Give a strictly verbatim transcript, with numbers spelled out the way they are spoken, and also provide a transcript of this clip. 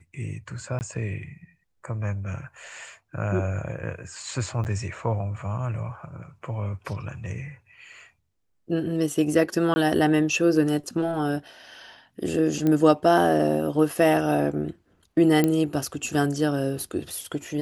Et tout ça, c'est quand même, euh, Mm. euh, ce sont des efforts en vain alors euh, pour, euh, pour l'année. Mm, Mais c'est exactement la, la même chose, honnêtement. Euh, je, je me vois pas euh, refaire euh, une année parce que tu viens de dire euh, ce que, ce que tu